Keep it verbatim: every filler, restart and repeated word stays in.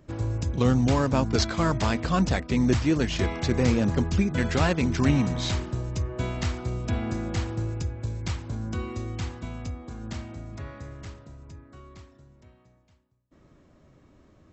Learn more about this car by contacting the dealership today and complete your driving dreams.